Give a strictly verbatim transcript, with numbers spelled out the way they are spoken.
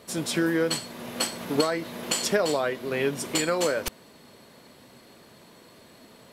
Centurion right tail light lens N O S.